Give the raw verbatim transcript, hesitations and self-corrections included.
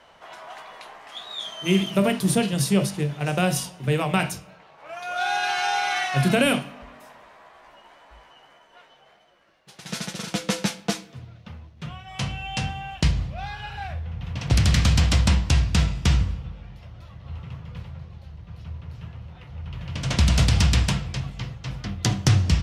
Et il va pas être tout seul, bien sûr, parce qu'à la basse, il va y avoir Matt. À tout à l'heure.